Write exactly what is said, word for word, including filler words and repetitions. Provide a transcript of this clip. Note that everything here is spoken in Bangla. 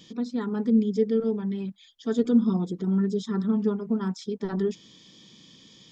পাশাপাশি আমাদের নিজেদেরও মানে সচেতন হওয়া উচিত। আমরা যে সাধারণ জনগণ আছি তাদেরও